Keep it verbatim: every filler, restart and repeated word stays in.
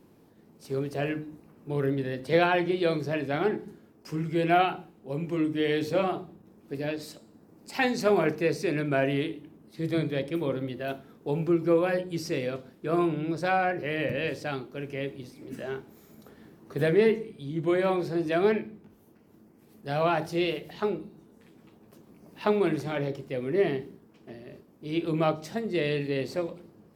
지금 잘 모릅니다. 제가 알기에 영산회장은 불교나 원불교에서 그냥 찬송할 때 쓰는 말이 그 정도밖에 모릅니다. 원불교가 있어요. 영산회상 그렇게 있습니다. 그 다음에 이보영 선생은 나와 같이 학, 학문 생활을 했기 때문에 이 음악 천재에 대해서